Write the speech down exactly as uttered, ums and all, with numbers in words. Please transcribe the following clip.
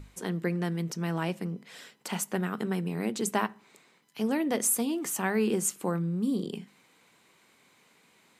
and bring them into my life and test them out in my marriage, is that I learned that saying sorry is for me.